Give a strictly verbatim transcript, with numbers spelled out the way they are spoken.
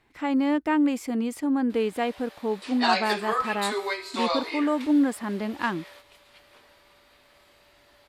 खायनो गांनैसोनि सोमोन्दै जायफोरखौ बुङाबा जाथारा बेफोरखौल बुंनो सान्दों आं.